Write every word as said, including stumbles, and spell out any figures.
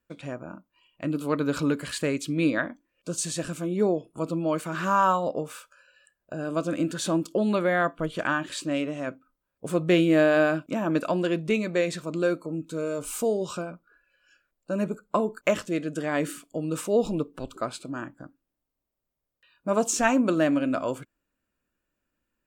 hebben, en dat worden er gelukkig steeds meer, dat ze zeggen van joh, wat een mooi verhaal, of uh, wat een interessant onderwerp wat je aangesneden hebt. Of wat ben je ja, met andere dingen bezig, wat leuk om te volgen. Dan heb ik ook echt weer de drive om de volgende podcast te maken. Maar wat zijn belemmerende overtuigingen?